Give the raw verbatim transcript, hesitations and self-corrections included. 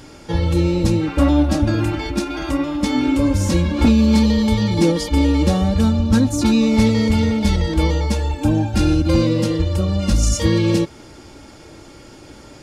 Los impíos mirarán al cielo, no queriendo ser.